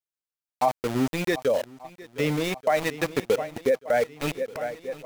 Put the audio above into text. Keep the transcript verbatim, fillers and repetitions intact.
After losing their job, they may find it difficult to get back into it.